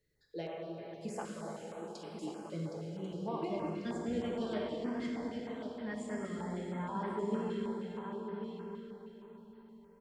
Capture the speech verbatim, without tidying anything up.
like kisah and what